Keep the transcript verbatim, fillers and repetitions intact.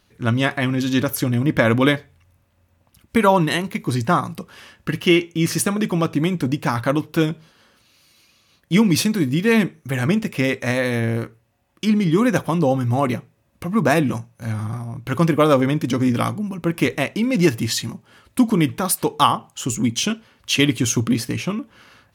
la mia è un'esagerazione, è un'iperbole, però neanche così tanto, perché il sistema di combattimento di Kakarot, io mi sento di dire veramente che è il migliore da quando ho memoria, proprio bello, eh, per quanto riguarda ovviamente i giochi di Dragon Ball, perché è immediatissimo. Tu con il tasto A su Switch, cerchio su PlayStation,